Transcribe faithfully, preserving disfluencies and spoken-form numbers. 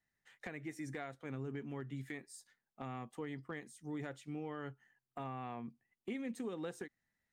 kind of gets these guys playing a little bit more defense. Uh, Taurean Prince, Rui Hachimura, um, even to a lesser